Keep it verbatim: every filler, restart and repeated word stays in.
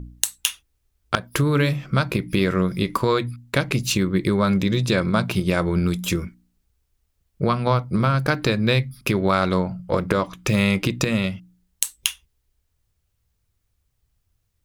Ature ma kipito i koc ka kicibo i wang dirija ma kiyabo nucu. Wang ot ma katene kiwalo odok tenge ki tenge.